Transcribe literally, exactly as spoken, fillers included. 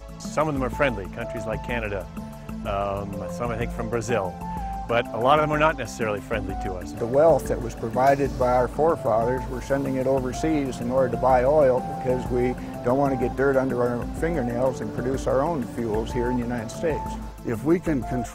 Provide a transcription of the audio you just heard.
Some of them are friendly, countries like Canada, um, some I think from Brazil, but a lot of them are not necessarily friendly to us. The wealth that was provided by our forefathers, we're sending it overseas in order to buy oil because we don't want to get dirt under our fingernails and produce our own fuels here in the United States. If we can control